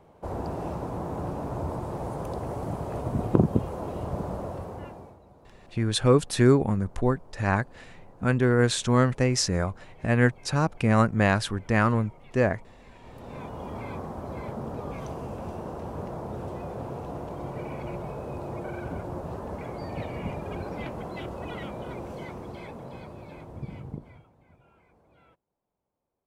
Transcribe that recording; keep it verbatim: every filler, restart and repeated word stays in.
She was hove to on the port tack under a storm staysail, and her topgallant masts were down on deck.